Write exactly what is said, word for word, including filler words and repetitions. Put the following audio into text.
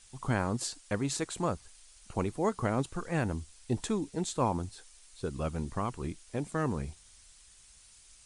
crowns every six months, twenty-four crowns per annum, in two instalments," said Levin promptly and firmly.